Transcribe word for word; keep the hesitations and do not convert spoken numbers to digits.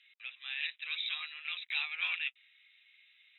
Los maestros son unos cabrones.